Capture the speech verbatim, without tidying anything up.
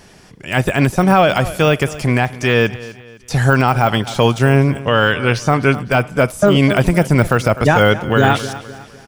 I th- and somehow I feel like it's connected to her not having children, or there's some there's that that scene. I think that's in the first episode yeah, where. Yeah.